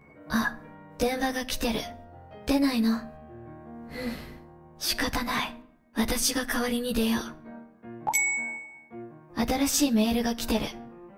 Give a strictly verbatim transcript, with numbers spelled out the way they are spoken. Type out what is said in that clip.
あ、電話が来てる。出ないの？仕方ない。私が代わりに出よう。新しいメールが来てる。